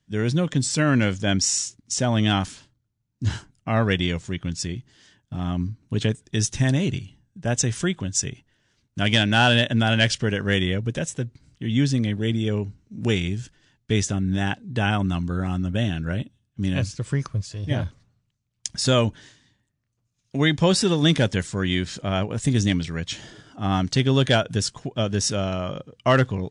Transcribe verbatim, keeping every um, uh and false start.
there is no concern of them s- selling off our radio frequency, um, which is ten eighty. That's a frequency. Now, again, I'm not an, I'm not an expert at radio, but that's the you're using a radio wave based on that dial number on the band, right? I mean, that's the frequency. Yeah. yeah. So we posted a link out there for you. Uh, I think his name is Rich. Um, take a look at this uh, this uh, article